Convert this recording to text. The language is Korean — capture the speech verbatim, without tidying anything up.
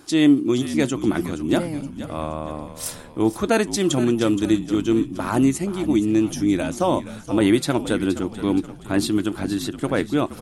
찜 뭐 인기가 조금 많거든요. 네. 어, 코다리찜 전문점들이 요즘 많이 생기고 있는 중이라서 아마 예비 창업자들은 조금 관심을 좀 가지실 필요가 있고요.